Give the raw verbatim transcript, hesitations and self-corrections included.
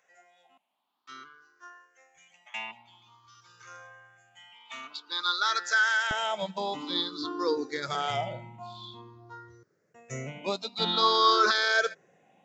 Spent a lot of time on both ends of broken hearts, but the good Lord had a